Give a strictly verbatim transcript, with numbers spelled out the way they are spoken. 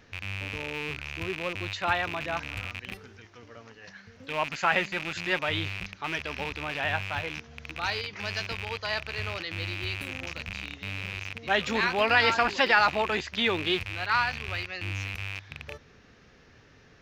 तो वो भी बोल कुछ आया मज़ा। हाँ बिल्कुल बिल्कुल बड़ा मज़ा आया। तो अब साहिल से पूछते हैं भाई, हमें तो बहुत मज़ा आया। साहिल भाई मज़ा तो बहुत आया, पर इन्होंने मेरी एक रिपोर्ट अच्छी नहीं भाई, झूठ बोल रहा है, ये सबसे ज़्यादा फोटो इसकी होंगी। नाराज हूँ भाई मैं इनसे।